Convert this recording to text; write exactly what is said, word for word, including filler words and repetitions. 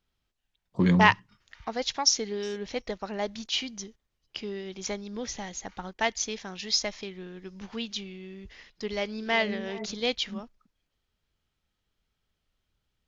Trop bien. Bah, en fait, je pense que c'est le, le fait d'avoir l'habitude que les animaux, ça, ça parle pas, tu sais, enfin, juste ça fait le, le bruit du, de l'animal euh, qu'il est, tu vois.